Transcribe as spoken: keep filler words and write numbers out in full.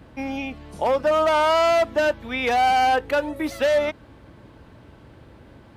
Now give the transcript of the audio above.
All the love that we had can be saved.